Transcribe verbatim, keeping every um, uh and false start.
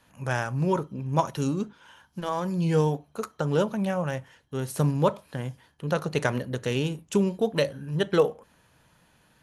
và mua được mọi thứ nó nhiều các tầng lớp khác nhau này, rồi sầm uất này, chúng ta có thể cảm nhận được cái Trung Quốc đệ nhất lộ